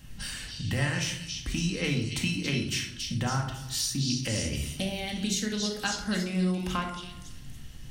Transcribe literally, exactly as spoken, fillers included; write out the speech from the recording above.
dash P A T H dot C A. And be sure to look up her new pod.